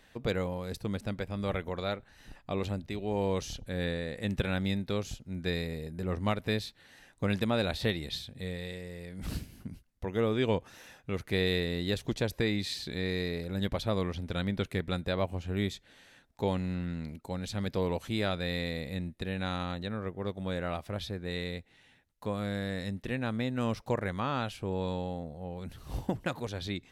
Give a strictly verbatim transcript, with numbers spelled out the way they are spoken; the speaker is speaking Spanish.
Pero esto me está empezando a recordar a los antiguos eh, entrenamientos de, de los martes con el tema de las series. Eh, ¿Por qué lo digo? Los que ya escuchasteis eh, el año pasado los entrenamientos que planteaba José Luis con, con esa metodología de entrena, ya no recuerdo cómo era la frase de co, eh, entrena menos, corre más o, o una cosa así.